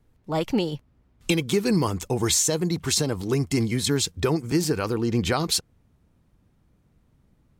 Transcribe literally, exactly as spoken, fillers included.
like me. In a given month, over seventy percent of LinkedIn users don't visit other leading job sites.